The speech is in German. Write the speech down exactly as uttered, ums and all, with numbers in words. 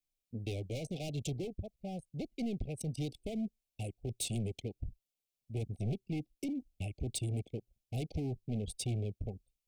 Der Börsenradio To Go Podcast wird Ihnen präsentiert vom Heiko Thieme Club. Werden Sie Mitglied im Heiko Thieme Club. heiko Thieme punkt